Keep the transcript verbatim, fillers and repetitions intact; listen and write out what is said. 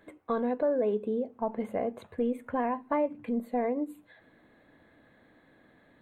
Honourable Lady opposite, please clarify the concerns.